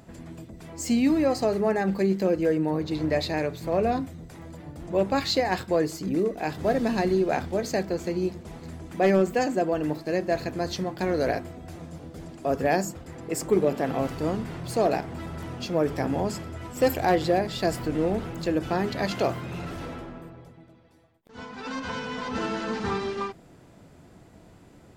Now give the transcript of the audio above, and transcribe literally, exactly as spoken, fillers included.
سی یو یا سازمان همکاری اتحادیه‌های مهاجرین در شهر اوپسالا با پخش اخبار سی یو، اخبار محلی و اخبار سرتاسری به یازده زبان مختلف در خدمت شما قرار دارد. آدرس اسکولگاتن آرتون، اوپسالا. شماره تماس صفر هجده شصت و نه چهل و پنج هشتاد.